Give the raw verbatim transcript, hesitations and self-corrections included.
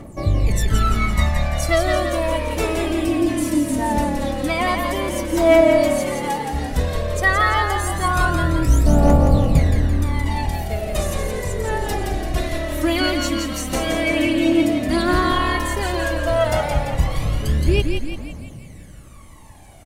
It's been two decades since I left this place. Time is gone so many faces now. Friendships stay not survive.